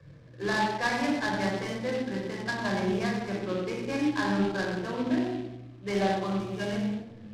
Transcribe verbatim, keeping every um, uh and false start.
Las calles adyacentes presentan galerías que protegen a los transeúntes de las condiciones